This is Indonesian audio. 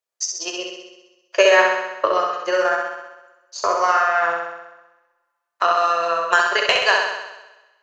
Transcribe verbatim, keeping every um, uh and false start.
Jadi kayak, eee, menjelang sholat, eee, maghrib eh, enggak.